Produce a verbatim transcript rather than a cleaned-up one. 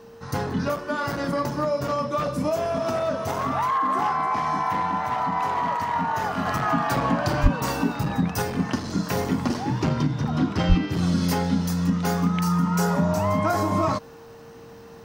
The man is a promo got one.